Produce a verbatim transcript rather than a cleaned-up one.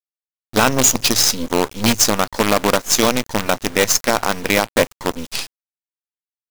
L'anno successivo inizia una collaborazione con la tedesca Andrea Petković.